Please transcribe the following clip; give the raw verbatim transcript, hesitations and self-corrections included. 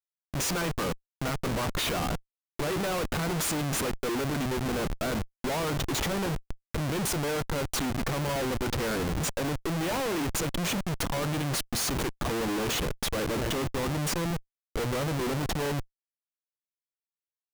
sniper, not the buckshot. Right now it kind of seems like the liberty movement at large is trying to convince America to become all libertarians. And in reality, it's like you should be targeting specific coalitions, right? Like Joe Jorgensen, or rather the libertarian